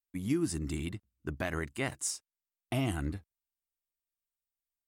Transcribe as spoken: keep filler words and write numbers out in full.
use Indeed, the better it gets. And